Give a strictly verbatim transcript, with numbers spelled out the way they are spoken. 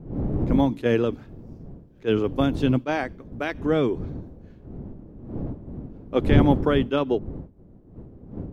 Come on, Caleb. There's a bunch in the back, back row. Okay, I'm going to pray double.